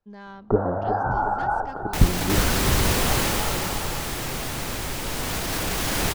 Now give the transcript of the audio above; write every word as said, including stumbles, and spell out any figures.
na często zaskakujące.